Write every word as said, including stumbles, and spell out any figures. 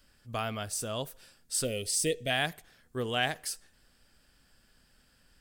by myself. So sit back, relax,